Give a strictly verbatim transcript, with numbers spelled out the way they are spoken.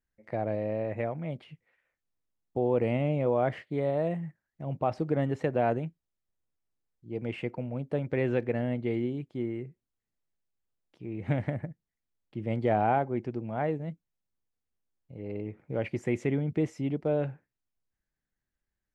Cara, é realmente. Porém, eu acho que é, é um passo grande a ser dado, hein? Ia mexer com muita empresa grande aí que, que, que vende a água e tudo mais, né? É, eu acho que isso aí seria um empecilho para